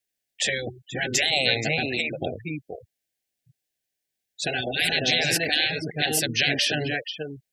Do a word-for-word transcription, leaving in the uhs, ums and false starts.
to redeem the people. So now why did Jesus come in subjection